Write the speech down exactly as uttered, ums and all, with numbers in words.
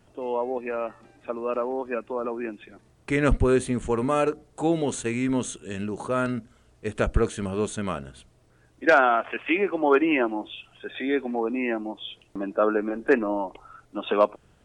Todo a vos y a saludar a vos y a toda la audiencia. ¿Qué nos podés informar? ¿Cómo seguimos en Luján estas próximas dos semanas? Mirá, se sigue como veníamos, se sigue como veníamos. Lamentablemente no, no se va a